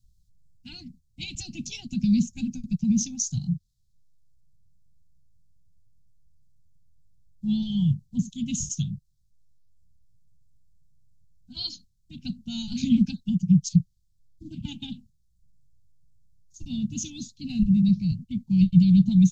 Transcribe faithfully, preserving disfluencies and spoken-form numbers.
あ、え、じゃあテキーラとかメスカルとか試しました？おー、お好きでした？あ、よかった、よかったとか言っちゃう。そう、私も好きなんで、なんか結構いろいろ試